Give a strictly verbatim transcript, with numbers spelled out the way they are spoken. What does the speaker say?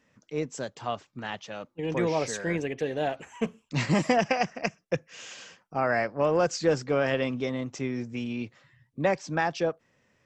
It's a tough matchup. You're going to do a lot sure. of screens, I can tell you that. All right. Well, let's just go ahead and get into the next matchup.